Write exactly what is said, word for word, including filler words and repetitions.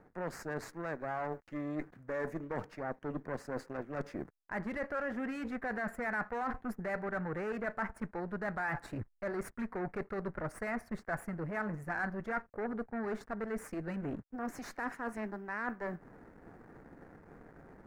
processo legal que deve nortear todo o processo legislativo. A diretora jurídica da Ceará Portos, Débora Moreira, participou do debate. Ela explicou que todo o processo está sendo realizado de acordo com o estabelecido em lei. Não se está fazendo nada